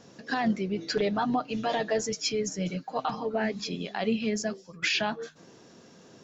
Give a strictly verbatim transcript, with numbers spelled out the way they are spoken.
kandi bituremamo imbaraga z'icyizere ko aho bagiye ari heza kurusha